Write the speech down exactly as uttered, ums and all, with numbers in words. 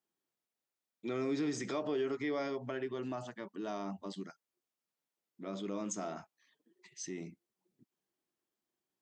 No es muy sofisticado, pero yo creo que va a valer igual más la, cap- la basura. La basura avanzada. Sí.